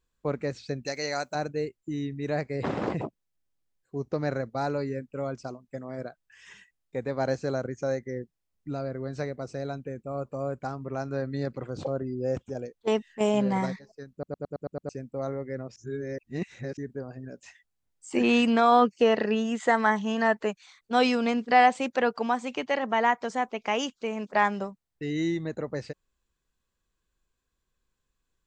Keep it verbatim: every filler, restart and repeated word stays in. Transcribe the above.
porque sentía que llegaba tarde y mira que justo me resbalo y entro al salón que no era. ¿Qué te parece la risa de que la vergüenza que pasé delante de todos, todos estaban burlando de mí, el profesor y bestia, le- Qué de verdad pena. que siento, siento algo que no sé de- decirte, imagínate. Sí, no, qué risa, imagínate. No, y uno entrar así, pero ¿cómo así que te resbalaste? O sea, te caíste entrando. Sí, me tropecé